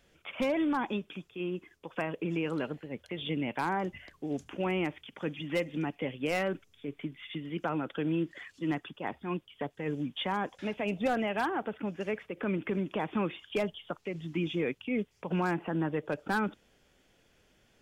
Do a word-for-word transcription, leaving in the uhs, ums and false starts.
tellement impliqués pour faire élire leur directrice générale, au point à ce qu'ils produisaient du matériel qui a été diffusé par l'entremise d'une application qui s'appelle WeChat. Mais ça induit en erreur parce qu'on dirait que c'était comme une communication officielle qui sortait du D G E Q. Pour moi, ça n'avait pas de sens.